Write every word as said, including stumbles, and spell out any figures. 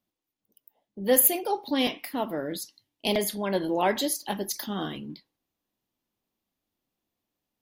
The single plant covers and is one of the largest of its kind.